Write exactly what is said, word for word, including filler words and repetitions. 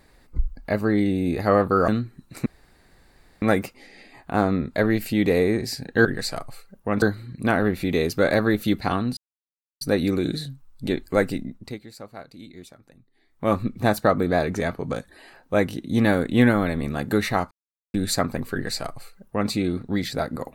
every however like um every few days, or yourself once, not every few days, but every few pounds that you lose, get like take yourself out to eat or something. Well, that's probably a bad example, but like, you know, you know what I mean? Like, go shop, do something for yourself once you reach that goal.